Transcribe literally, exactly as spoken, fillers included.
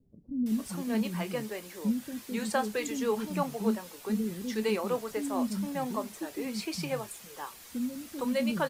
성면이 발견된 후 뉴사우스웨일주 환경보호당국은 주내 여러 곳에서 성면 검사를 실시해왔습니다. 돔레미